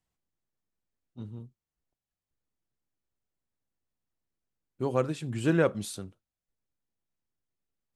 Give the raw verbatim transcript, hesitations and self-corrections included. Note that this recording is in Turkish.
Hı hı. Yok kardeşim, güzel yapmışsın.